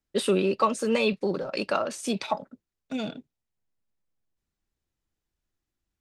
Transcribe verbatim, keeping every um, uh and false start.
属于公司内部的一个系统。嗯。